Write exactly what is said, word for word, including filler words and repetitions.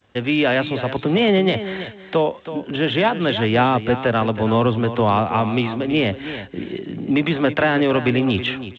vy a ja som sa potom... Nie, nie, nie. To, že žiadne, že ja, Peter alebo Noro sme to a, a my sme... Nie. My by sme traja neurobili nič.